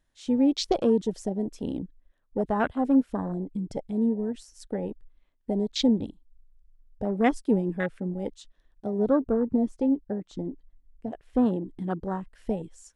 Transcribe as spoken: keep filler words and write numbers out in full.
She reached the age of seventeen without having fallen into any worse scrape than a chimney, by rescuing her from which a little bird-nesting urchin got fame and a black face.